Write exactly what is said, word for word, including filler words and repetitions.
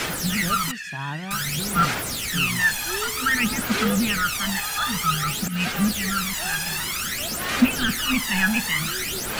Milloin suissa ja miten?